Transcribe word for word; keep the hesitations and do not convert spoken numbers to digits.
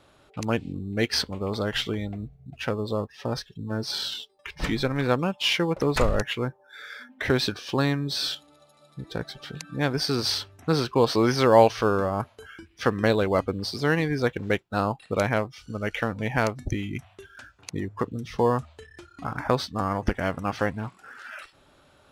I might make some of those actually and try those out fast. Nice confuse enemies. I'm not sure what those are actually. Cursed Flames. Yeah, this is this is cool. So these are all for uh, for melee weapons. Is there any of these I can make now that I have that I currently have the the equipment for? Uh, health? No, I don't think I have enough right now.